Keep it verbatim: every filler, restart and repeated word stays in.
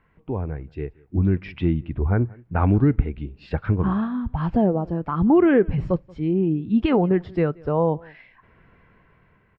또 하나 이제 오늘 주제이기도 한 나무를 베기 시작한 겁니다. 아, 맞아요, 맞아요. 나무를 뱄었지. 이게 오늘 주제였죠.